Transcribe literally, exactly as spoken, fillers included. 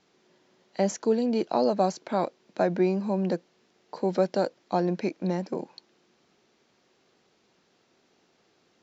and schooling did all of us proud by bringing home the coveted Olympic medal